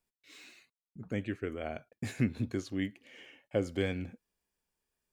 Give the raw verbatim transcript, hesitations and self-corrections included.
Thank you for that. This week has been